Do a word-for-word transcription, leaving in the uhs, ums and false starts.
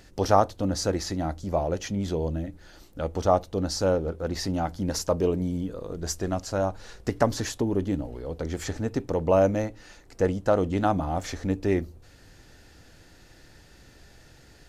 Pořád to nese rysy nějaký válečný zóny, pořád to nese rysy nějaký nestabilní destinace a teď tam seš s tou rodinou. Jo? Takže všechny ty problémy, který ta rodina má, všechny ty